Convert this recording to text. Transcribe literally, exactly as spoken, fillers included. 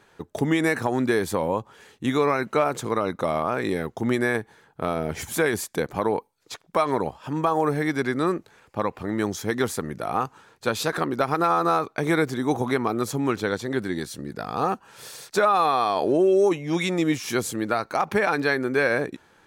고민의 가운데에서 이걸 할까 저걸 할까 예, 고민에 어, 휩싸였을 때 바로 직방으로 한 방으로 해결드리는 바로 박명수 해결사입니다. 자, 시작합니다. 하나하나 해결해드리고 거기에 맞는 선물 제가 챙겨드리겠습니다. 자, 오오육이 님이 주셨습니다. 카페에 앉아있는데